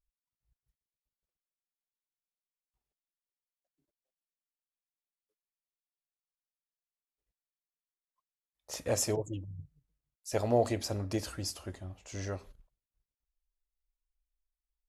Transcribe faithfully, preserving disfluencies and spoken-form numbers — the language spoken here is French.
C'est assez horrible. C'est vraiment horrible, ça nous détruit ce truc, hein, je te jure.